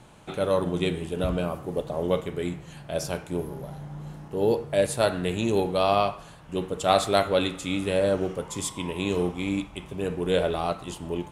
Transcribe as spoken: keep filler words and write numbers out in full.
कर और मुझे भेजना, मैं आपको बताऊंगा कि भाई ऐसा क्यों हुआ है। तो ऐसा नहीं होगा, जो पचास लाख वाली चीज़ है वो पच्चीस की नहीं होगी। इतने बुरे हालात इस मुल्क